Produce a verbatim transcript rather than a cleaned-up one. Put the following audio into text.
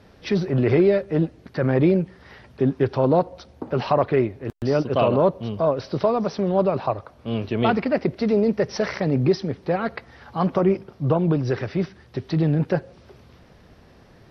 اللي هي التمارين الاطالات الحركيه اللي هي الاطالات اه استطاله بس من وضع الحركه. جميل. بعد كده تبتدي ان انت تسخن الجسم بتاعك عن طريق دمبلز خفيف، تبتدي ان انت